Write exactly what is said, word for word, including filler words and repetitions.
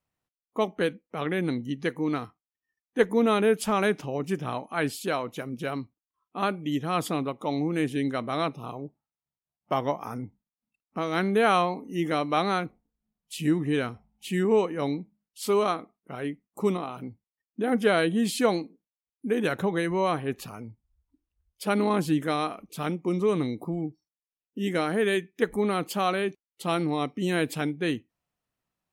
国别绑咧两支竹棍啊，竹棍啊咧插咧土即头爱小尖尖，啊，二他三十公分的时甲网仔头绑个按，绑按了后，伊甲网仔抽起来，抽好用锁啊甲伊捆按，两只会去上咧掠酷个母仔迄田，田花是甲田分做两区，伊甲迄个竹棍啊插咧田花边仔田底。